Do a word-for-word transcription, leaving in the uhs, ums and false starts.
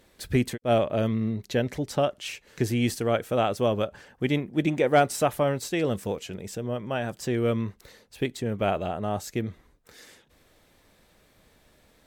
to Peter about um, Gentle Touch, because he used to write for that as well. But we didn't we didn't get around to Sapphire and Steel, unfortunately. So I might have to um, speak to him about that and ask him.